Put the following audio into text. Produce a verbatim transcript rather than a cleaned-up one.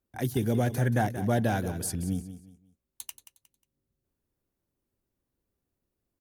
ake gabatar da ibada ga musulmi.